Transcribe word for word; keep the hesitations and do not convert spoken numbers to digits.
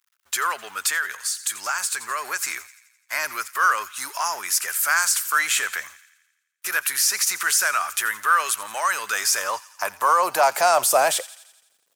Durable materials to last and grow with you. And with Burrow, you always get fast, free shipping. Get up to sixty percent off during Burrow's Memorial Day sale at burrow.com slash